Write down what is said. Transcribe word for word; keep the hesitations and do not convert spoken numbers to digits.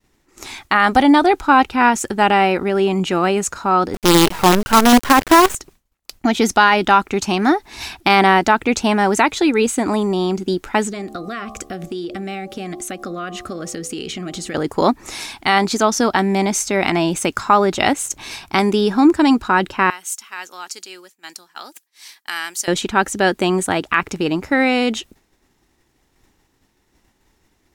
Um, but another podcast that I really enjoy is called the Homecoming Podcast, which is by Doctor Thema. And uh, Doctor Thema was actually recently named the president-elect of the American Psychological Association, which is really cool. And she's also a minister and a psychologist. And the Homecoming Podcast has a lot to do with mental health. Um, so she talks about things like activating courage,